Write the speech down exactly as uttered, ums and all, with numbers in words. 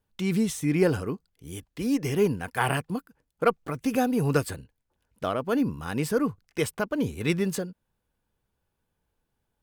TV सिरियलहरू यति धेरै नकारात्मक र प्रतिगामी हुँदछन् तर पनि मानिसहरू त्यस्ता पनि हेरिदिन्छन्।